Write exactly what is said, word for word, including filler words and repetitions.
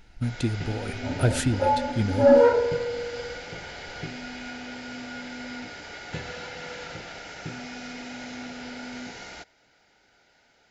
My dear boy, I feel it, you know.